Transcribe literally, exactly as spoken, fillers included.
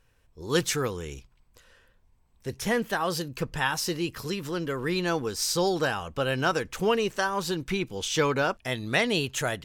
Literally. The ten thousand capacity Cleveland Arena was sold out, but another twenty thousand people showed up, and many tried